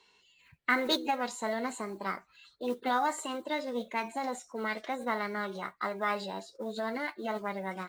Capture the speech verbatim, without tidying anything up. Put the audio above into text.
Àmbit de Barcelona Central. Inclou centres ubicats a les comarques de l'Anoia, el Bages, Osona i el Berguedà.